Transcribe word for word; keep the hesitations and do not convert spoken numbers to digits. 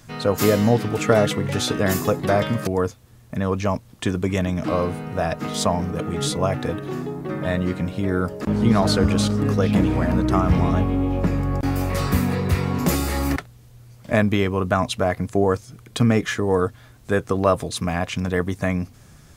So if we had multiple tracks, we could just sit there and click back and forth, and it will jump to the beginning of that song that we selected. And you can hear, you can also just click anywhere in the timeline and be able to bounce back and forth to make sure that the levels match and that everything